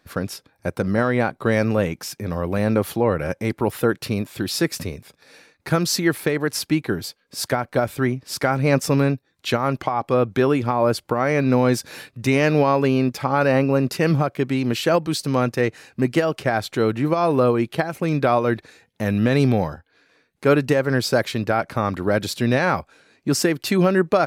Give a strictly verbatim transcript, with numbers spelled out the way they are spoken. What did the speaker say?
conference at the Marriott Grand Lakes in Orlando, Florida, April thirteenth through sixteenth. Come see your favorite speakers, Scott Guthrie, Scott Hanselman, John Papa, Billy Hollis, Brian Noyes, Dan Wallin, Todd Anglin, Tim Huckabee, Michelle Bustamante, Miguel Castro, Yuval Lowy, Kathleen Dollard, and many more. Go to dev intersection dot com to register now. You'll save two hundred bucks